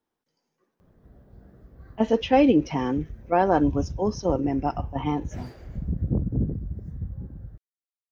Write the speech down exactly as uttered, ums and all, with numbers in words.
As a trading town, Brilon was also a member of the Hansa.